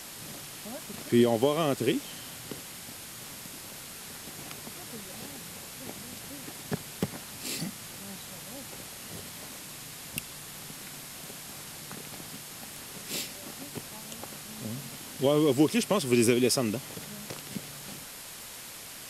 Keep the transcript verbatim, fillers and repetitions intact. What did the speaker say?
Puis on va rentrer. Ouais, vos clés, je pense que vous les avez laissées en dedans.